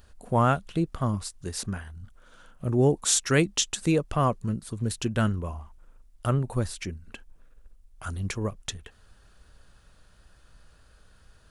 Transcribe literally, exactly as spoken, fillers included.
quietly past this man and walked straight to the apartments of Mister Dunbar, unquestioned, uninterrupted.